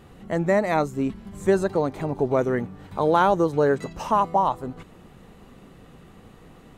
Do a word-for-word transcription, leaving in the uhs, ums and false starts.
And then as the physical and chemical weathering allow those layers to pop off and